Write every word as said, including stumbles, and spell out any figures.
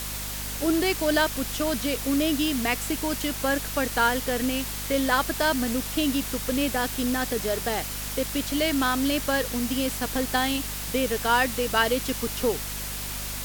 उं'दे कोला पुच्छो जे उ'नें गी मैक्सिको च परख पड़ताल करने ते लापता मनुक्खें गी तुप्पने दा किन्ना तजरबा ऐ ते पिछले मामलें पर उं'दियें सफलताएं दे रिकार्ड दे बारे च पुच्छो।